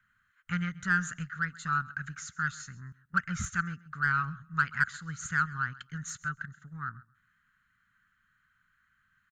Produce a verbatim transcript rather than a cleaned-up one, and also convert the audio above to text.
And it does a great job of expressing what a stomach growl might actually sound like in spoken form.